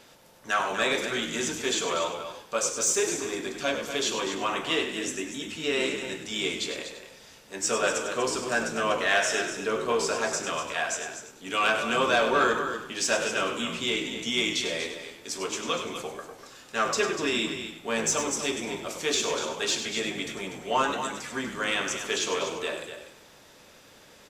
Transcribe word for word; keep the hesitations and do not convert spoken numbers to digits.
Now, omega three is a fish oil, but specifically the type of fish oil you want to get is the E P A and the D H A. And so that's eicosapentaenoic acid and docosahexaenoic acid. You don't have to know that word, you just have to know E P A and D H A is what you're looking for. Now, typically, when someone's taking a fish oil, they should be getting between one and three grams of fish oil a day.